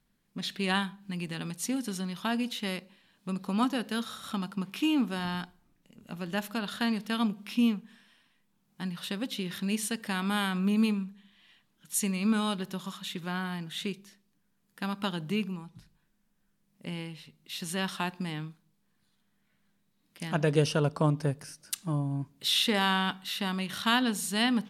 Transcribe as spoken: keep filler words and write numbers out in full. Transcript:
משפיעה, נגיד, על המציאות, אז אני יכולה להגיד שבמקומות היותר חמקמקים, וה... אבל דווקא לכן יותר עמוקים, אני חושבת שהיא הכניסה כמה מימים רציניים מאוד לתוך החשיבה האנושית, כמה פרדיגמות, שזה אחת מהם. כן. הדגש על הקונטקסט. או... שה, שהמיכל הזה